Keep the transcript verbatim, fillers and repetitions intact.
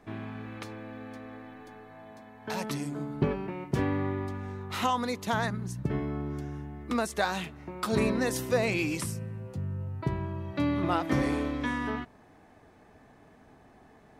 I do. How many times must I clean this face? My face.